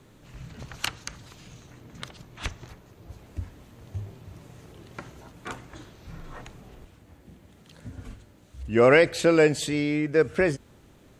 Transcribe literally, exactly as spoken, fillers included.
Your Excellency, the President.